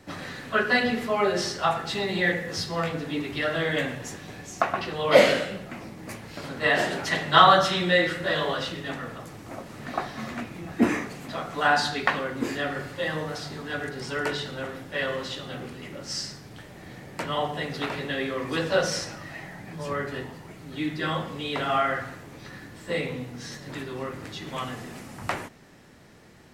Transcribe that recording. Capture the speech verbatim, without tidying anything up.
Lord, thank you for this opportunity here this morning to be together, and thank you, Lord, that, that technology may fail us. You never will. We talked last week, Lord, you never fail us. You'll never desert us. You'll never fail us. You'll never leave us. In all things we can know you're with us, Lord, that you don't need our things to do the work that you want to do.